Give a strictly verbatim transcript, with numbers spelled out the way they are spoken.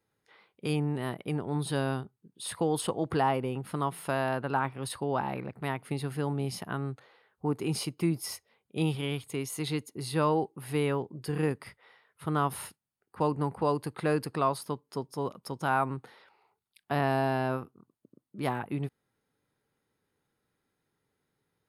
In, uh, in onze schoolse opleiding, vanaf uh, de lagere school eigenlijk. Maar ja, ik vind zoveel mis aan hoe het instituut ingericht is. Er zit zoveel druk. Vanaf quote-non-quote de kleuterklas tot, tot, tot, tot aan uh, ja, universiteit.